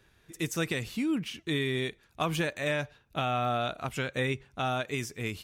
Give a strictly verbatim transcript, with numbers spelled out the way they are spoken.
It's like a huge uh, objet A. Uh, objet A uh, is a